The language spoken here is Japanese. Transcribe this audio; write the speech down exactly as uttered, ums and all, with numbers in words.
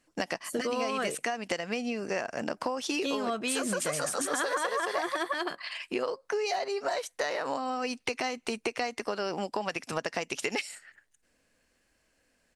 なんか、す何がいいごい。ですかみたいなメニューが、あの、コーヒーを、金をビーそうそうそうそうみたいな。そうそう、それそれそれ。よくやりましたよ。もう、行って帰って行って帰って、この向こうまで行くとまた帰ってきてね。